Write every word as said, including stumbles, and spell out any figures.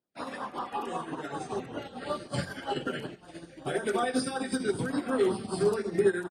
I got divided this out into the three groups. It's really weird.